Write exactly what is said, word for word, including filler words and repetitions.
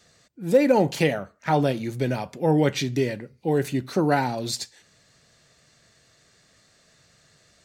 They don't care how late you've been up or what you did or if you caroused.